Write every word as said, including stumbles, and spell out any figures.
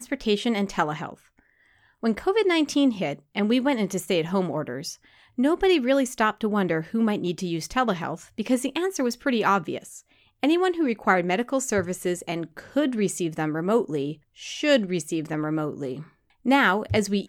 transportation and telehealth. When covid nineteen hit and we went into stay-at-home orders, nobody really stopped to wonder who might need to use telehealth because the answer was pretty obvious. Anyone who required medical services and could receive them remotely should receive them remotely. Now, as we